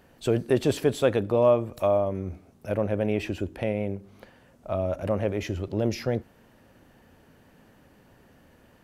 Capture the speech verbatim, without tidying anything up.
So it, it just fits like a glove. Um, I don't have any issues with pain. Uh, I don't have issues with limb shrink.